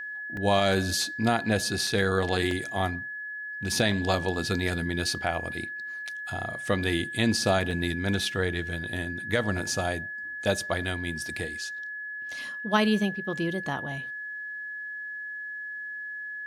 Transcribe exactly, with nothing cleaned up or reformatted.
was not necessarily on the same level as any other municipality. Uh, from the inside and the administrative and, and governance side, that's by no means the case. Why do you think people viewed it that way?